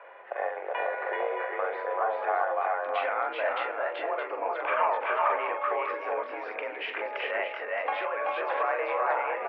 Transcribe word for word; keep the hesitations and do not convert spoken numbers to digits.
and, and create first and most time. John Legend, one of the most powerful creative forces in the music industry today. Join us this Friday night.